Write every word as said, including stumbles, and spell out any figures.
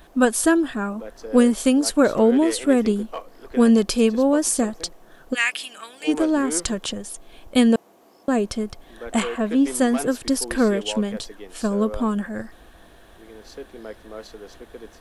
But somehow, when things were almost ready, when the table was set, lacking only the last touches, and the lighted, a heavy sense of discouragement fell upon her.